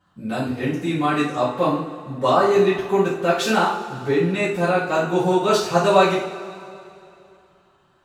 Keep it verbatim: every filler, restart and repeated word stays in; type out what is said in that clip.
ನನ್ ಹೆಂಡ್ತಿ ಮಾಡಿದ್ ಅಪ್ಪಂ ಬಾಯಲ್ಲಿಟ್ಕೊಂಡ್ ತಕ್ಷಣ ಬೆಣ್ಣೆ ಥರ ಕರ್ಗು ಹೋಗೋಷ್ಟ್ ಹದವಾಗಿತ್ತು.